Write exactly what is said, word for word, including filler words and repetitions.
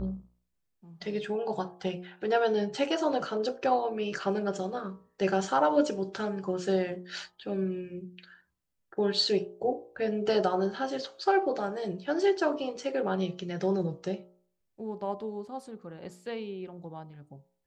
음. 되게 좋은 것 같아. 왜냐면은 책에서는 간접 경험이 가능하잖아. 내가 살아보지 못한 것을 좀 볼 수 있고. 근데 나는 사실 소설보다는 현실적인 책을 많이 읽긴 해. 너는 어때? 어, 나도 사실 그래. 에세이 이런 거 많이 읽어.